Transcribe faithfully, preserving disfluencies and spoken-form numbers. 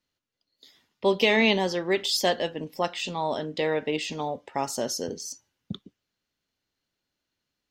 Bulgarian has a rich set of inflectional and derivational processes.